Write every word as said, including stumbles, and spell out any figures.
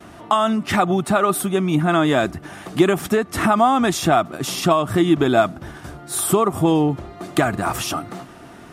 آن کبوتر و سوی میهن آید، گرفته تمام شب شاخه‌ای به لب، سرخ و گرد افشان.